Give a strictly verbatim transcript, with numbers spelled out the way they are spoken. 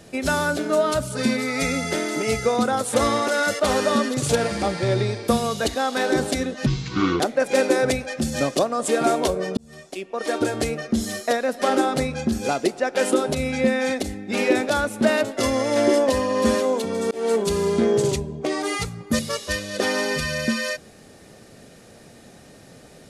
Caminando así, mi corazón, todo mi ser, angelito, déjame decir, antes que te vi, no conocí el amor, y por ti aprendí, eres para mí, la dicha que soñé, llegaste tú.